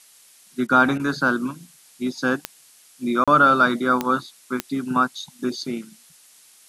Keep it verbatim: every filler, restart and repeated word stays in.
Regarding this album, he said, the overall idea was pretty much the same.